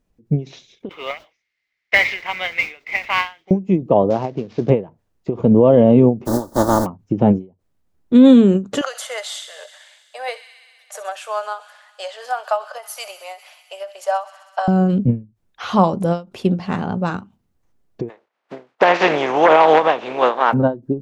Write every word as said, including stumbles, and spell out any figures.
你适合，但是他们那个开发工具搞得还挺适配的，就很多人用苹果开发嘛，计算机。嗯，这个确实，因为怎么说呢，也是算高科技里面一个比较嗯、嗯好的品牌了吧。对，但是你如果让我买苹果的话，那